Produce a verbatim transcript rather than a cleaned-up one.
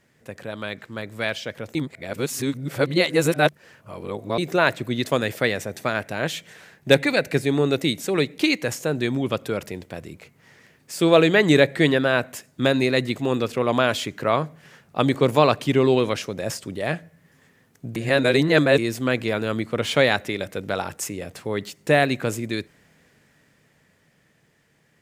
meg, meg versekre. Itt látjuk, hogy itt van egy fejezetváltás, de a következő mondat így szól, hogy két esztendő múlva történt pedig. Szóval, hogy mennyire könnyen átmennél egyik mondatról a másikra, amikor valakiről olvasod ezt, ugye? De Henry nem nehéz megélni, amikor a saját életedbe látsz ilyet, hogy telik az idő.